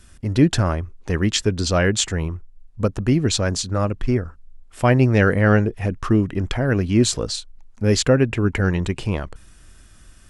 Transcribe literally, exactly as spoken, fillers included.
In due time, they reached the desired stream, but the beaver signs did not appear. Finding their errand had proved entirely useless, they started to return into camp.